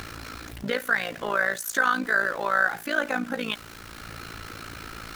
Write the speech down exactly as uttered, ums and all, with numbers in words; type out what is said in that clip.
different or stronger, or I feel like I'm putting it